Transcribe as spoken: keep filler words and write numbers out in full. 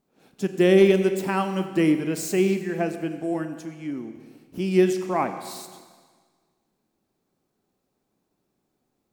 Today in the town of David, a Savior has been born to you. He is Christ.